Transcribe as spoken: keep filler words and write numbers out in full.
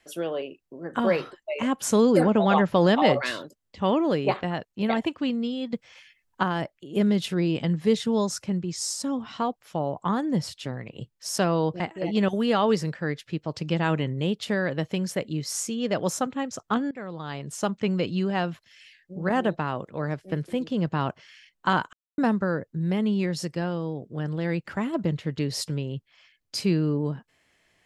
It's really great. Oh, absolutely. What a wonderful image. Totally. Yeah. That, you know, yeah. I think we need uh, imagery, and visuals can be so helpful on this journey. So, yeah. uh, you know, we always encourage people to get out in nature, the things that you see that will sometimes underline something that you have mm-hmm. read about or have been mm-hmm. thinking about. Uh, I remember many years ago when Larry Crabb introduced me to